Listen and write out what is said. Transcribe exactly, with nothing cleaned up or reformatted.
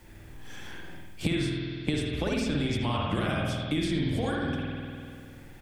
His, his place in these mock drafts is important.